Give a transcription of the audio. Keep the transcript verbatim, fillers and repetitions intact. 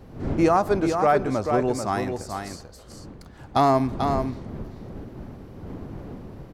He often described them as little scientists. Um, um,